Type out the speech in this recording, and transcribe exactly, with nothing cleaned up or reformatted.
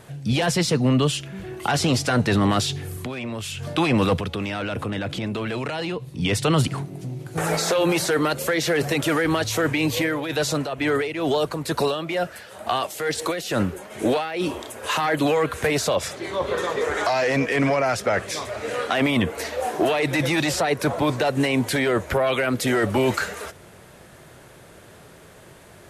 Y hace segundos, hace instantes nomás, pudimos, tuvimos la oportunidad de hablar con él aquí en W Radio y esto nos dijo. So, Mister Matt Fraser, thank you very much for being here with us on W Radio. Welcome to Colombia. Uh, first question, why hard work pays off? Uh, in, in what aspect? I mean, why did you decide to put that name to your program, to your book?